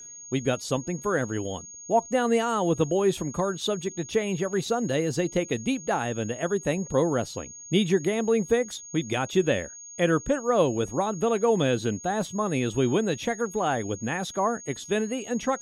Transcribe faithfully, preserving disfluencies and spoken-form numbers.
We've got something for everyone. Walk down the aisle with the boys from Cards Subject to Change every Sunday as they take a deep dive into everything pro wrestling. Need your gambling fix? We've got you there. Enter Pit Row with Rod Villagomez and Fast Money as we win the checkered flag with NASCAR, Xfinity, and Truck